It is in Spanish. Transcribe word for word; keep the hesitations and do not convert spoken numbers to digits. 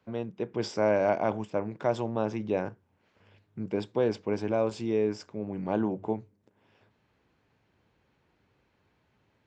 Realmente, pues a, a ajustar un caso más y ya. Entonces, pues por ese lado sí es como muy maluco.